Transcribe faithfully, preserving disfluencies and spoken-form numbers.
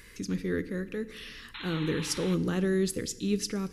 He's my favorite character. Um, there's stolen letters, there's eavesdropping.